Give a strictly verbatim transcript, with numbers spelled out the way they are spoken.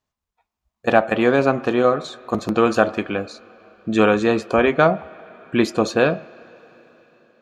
Per a períodes anteriors, consulteu els articles: Geologia històrica, Plistocè.